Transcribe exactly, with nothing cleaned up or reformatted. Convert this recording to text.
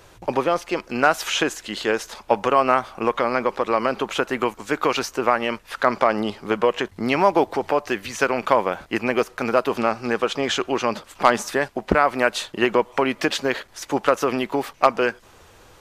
Obowiązkiem nas wszystkich jest obrona lokalnego parlamentu przed jego wykorzystywaniem w kampanii wyborczej. Nie mogą kłopoty wizerunkowe jednego z kandydatów na najważniejszy urząd w państwie uprawniać jego politycznych współpracowników, aby